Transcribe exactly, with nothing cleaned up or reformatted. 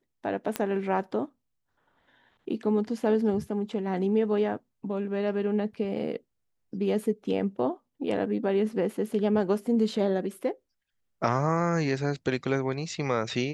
para pasar el rato. Y como tú sabes, me gusta mucho el anime. Voy a volver a ver una que vi hace tiempo. Ya la vi varias veces. Se llama Ghost in the Shell, ¿la viste? Ah, y esa película es buenísima, sí.